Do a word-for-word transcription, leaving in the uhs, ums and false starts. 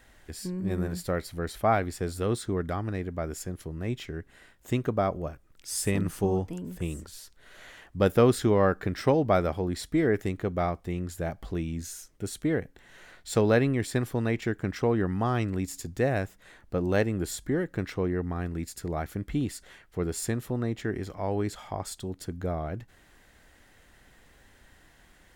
Mm-hmm. And then it starts verse five. He says, those who are dominated by the sinful nature think about what? Sinful, sinful things. things. But those who are controlled by the Holy Spirit think about things that please the Spirit. So letting your sinful nature control your mind leads to death, but letting the Spirit control your mind leads to life and peace. For the sinful nature is always hostile to God.